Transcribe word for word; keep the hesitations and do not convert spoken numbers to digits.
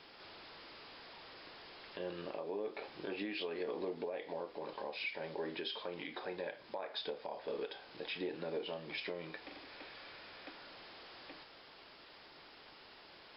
And I look, there's usually a little black mark going across the string where you just clean you clean that black stuff off of it that you didn't know that was on your string.